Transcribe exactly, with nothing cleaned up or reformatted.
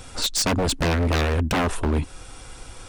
said Miss Berengaria dolefully.